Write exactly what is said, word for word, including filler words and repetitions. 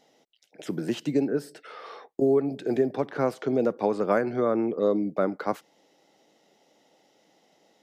zu besichtigen ist. Und in den Podcast können wir in der Pause reinhören, ähm, beim Kaffee.